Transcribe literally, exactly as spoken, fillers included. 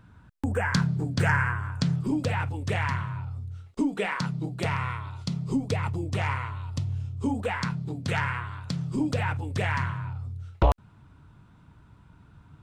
Hooga booga, hooga booga, hooga booga, hooga booga, hooga booga, hooga booga.